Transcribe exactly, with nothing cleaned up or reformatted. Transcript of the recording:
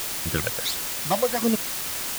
intérpretes. Vamos a conocer